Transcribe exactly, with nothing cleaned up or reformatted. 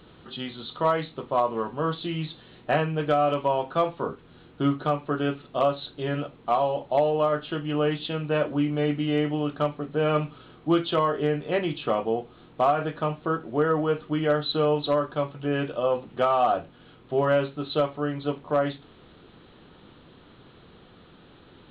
Jesus Christ, the Father of mercies, and the God of all comfort, who comforteth us in all, all our tribulation, that we may be able to comfort them which are in any trouble, by the comfort wherewith we ourselves are comforted of God. For as the sufferings of Christ